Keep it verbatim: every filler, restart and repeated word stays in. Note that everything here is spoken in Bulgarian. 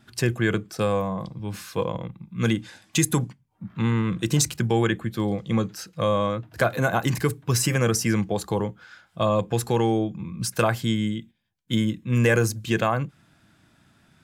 циркулират а, в а, нали, чисто м- етническите българи, които имат а, така, една, един такъв пасивен расизъм по-скоро, а, по-скоро страх и, и неразбиран,